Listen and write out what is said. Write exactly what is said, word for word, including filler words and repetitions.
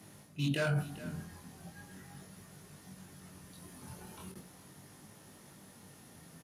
Peter.